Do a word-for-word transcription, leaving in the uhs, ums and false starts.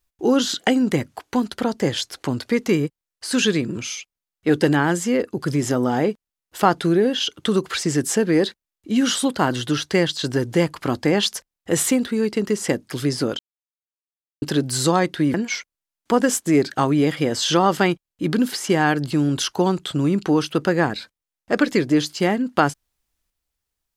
Hoje, em deco ponto proteste ponto pt, sugerimos eutanásia, o que diz a lei, faturas, tudo o que precisa de saber e os resultados dos testes da DECO Proteste a cento e oitenta e sete televisor. Entre dezoito anos, pode aceder ao I R S jovem e beneficiar de um desconto no imposto a pagar. A partir deste ano, passa